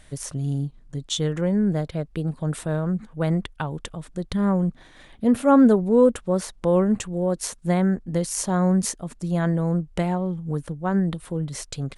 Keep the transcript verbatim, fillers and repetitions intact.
Firstly, the children that had been confirmed went out of the town, and from the wood was borne towards them the sounds of the unknown bell with wonderful distinctness.